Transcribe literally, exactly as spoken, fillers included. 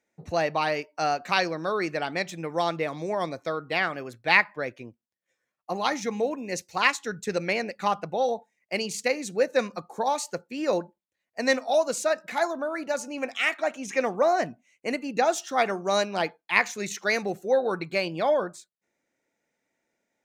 play by uh, Kyler Murray that I mentioned to Rondale Moore on the third down. It was backbreaking. Elijah Molden is plastered to the man that caught the ball, and he stays with him across the field. And then all of a sudden, Kyler Murray doesn't even act like he's going to run. And if he does try to run, like actually scramble forward to gain yards,